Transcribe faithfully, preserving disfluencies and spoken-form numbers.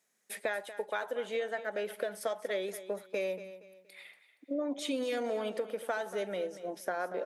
ficar, tipo, quatro dias, acabei ficando só três, porque não tinha muito o que fazer mesmo, sabe?